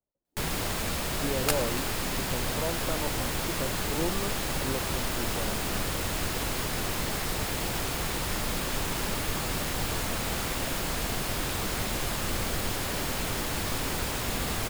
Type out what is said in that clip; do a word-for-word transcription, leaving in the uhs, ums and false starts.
Gli eroi si confrontano con Super Skrull e lo sconfiggono.